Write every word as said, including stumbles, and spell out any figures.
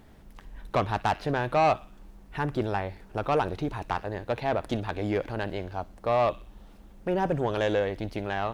ก่อนผ่าตัดใช่ไหมก็ห้ามกินอะไรแล้วก็หลังจากที่ผ่าตัดแล้วเนี่ยก็แค่แบบกินผักเยอะๆเท่านั้นเองครับก็ไม่น่าเป็นห่วงอะไรเลยจริงๆแล้ว